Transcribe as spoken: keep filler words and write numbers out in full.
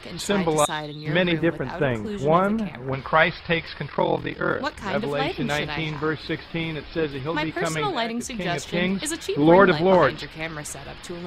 symbolize many different things. One, when Christ takes control of the earth. What kind Revelation of lighting nineteen, verse sixteen, it says that he'll My be coming as King of Kings, is a cheap Lord of Lords. Your camera setup to